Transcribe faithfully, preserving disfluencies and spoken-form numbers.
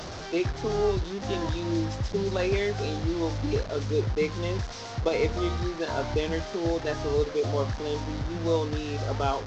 thick tool, you can use two layers and you will get a good thickness. But if you're using a thinner tool that's a little bit more flimsy, you will need about